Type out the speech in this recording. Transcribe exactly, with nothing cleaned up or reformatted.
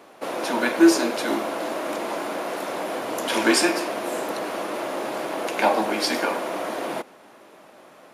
to witness and to to visit a couple of weeks ago.